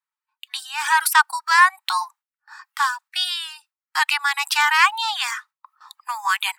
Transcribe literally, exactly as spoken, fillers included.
Dia harus aku bantu. Tapi bagaimana caranya ya? Noah dan